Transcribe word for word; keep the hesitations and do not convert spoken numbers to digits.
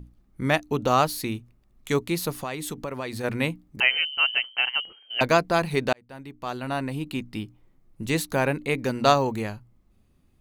ਮੈਂ ਉਦਾਸ ਸੀ ਕਿਉਂਕਿ ਸਫ਼ਾਈ ਸੁਪਰਵਾਈਜ਼ਰ ਨੇ ਲਗਾਤਾਰ ਹਦਾਇਤਾਂ ਦੀ ਪਾਲਣਾ ਨਹੀਂ ਕੀਤੀ ਜਿਸ ਕਾਰਨ ਇਹ ਗੰਦਾ ਹੋ ਗਿਆ।